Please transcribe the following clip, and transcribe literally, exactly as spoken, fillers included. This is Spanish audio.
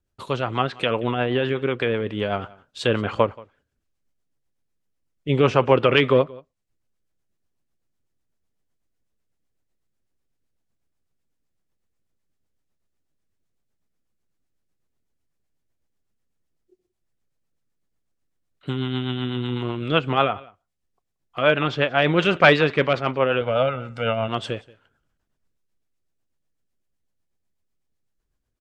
cosas más que alguna de ellas yo creo que debería ser mejor. Incluso a Puerto Rico. Mm, no es mala. A ver, no sé. Hay muchos países que pasan por el Ecuador, pero no sé.